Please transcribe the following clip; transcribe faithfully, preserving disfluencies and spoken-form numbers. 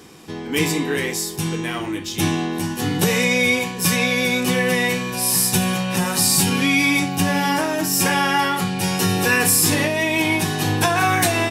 Amazing Grace, but now on a G. Amazing grace, how sweet the sound that saved